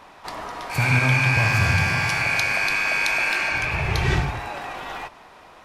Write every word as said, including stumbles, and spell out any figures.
Time out.